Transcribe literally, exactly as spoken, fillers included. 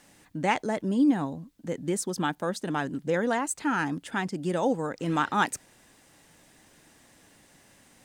That let me know that this was my first and my very last time trying to get over in my aunt's.